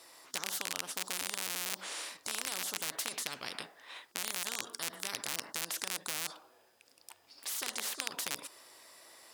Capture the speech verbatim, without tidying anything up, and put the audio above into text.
dagsordener, der foregår i Iran nu. Det ene er jo solidaritetsarbejde. Vi ved, at hver gang danskerne gør selv de små ting,